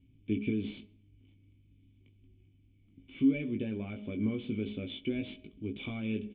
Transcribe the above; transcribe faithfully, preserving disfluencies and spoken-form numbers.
because through everyday life, like most of us are stressed, we're tired,